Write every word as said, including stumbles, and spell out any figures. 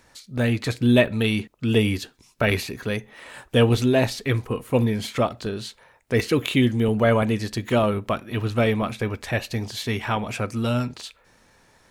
they just let me lead, basically. There was less input from the instructors. They still cued me on where I needed to go, but it was very much they were testing to see how much I'd learnt.